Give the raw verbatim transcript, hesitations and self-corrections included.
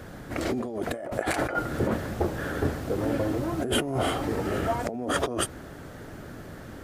We'll go with that. This one's almost close.